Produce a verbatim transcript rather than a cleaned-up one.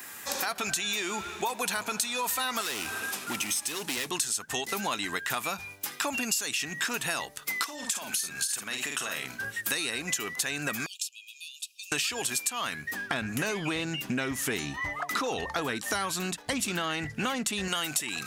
Happened to you, what would happen to your family? Would you still be able to support them while you recover? Compensation could help. Call Thompson's to make a claim. They aim to obtain the maximum amount in the shortest time. And no win, no fee. Call oh eight thousand, eighty-nine, nineteen nineteen.